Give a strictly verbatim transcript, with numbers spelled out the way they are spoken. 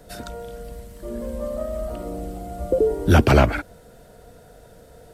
La palabra.